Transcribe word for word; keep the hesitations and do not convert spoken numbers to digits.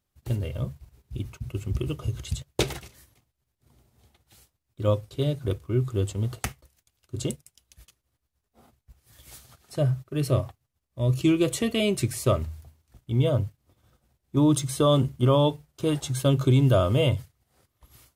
됐네요. 이쪽도 좀 뾰족하게 그리자. 이렇게 그래프를 그려주면 되겠다. 그지? 자, 그래서 어, 기울기가 최대인 직선이면 요 직선 이렇게 직선 그린 다음에